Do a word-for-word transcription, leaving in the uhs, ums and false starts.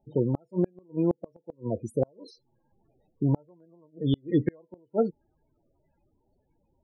pues más o menos lo mismo pasa con los magistrados y más o menos lo, y, y peor con los jueces.